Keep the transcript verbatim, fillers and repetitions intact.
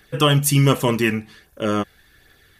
da im Zimmer von den äh,